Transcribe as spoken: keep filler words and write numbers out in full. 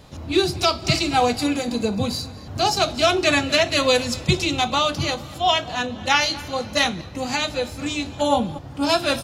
You stop taking our children to the bush. Those of John Garang that they were speaking about here fought and died for them to have a free home, to have a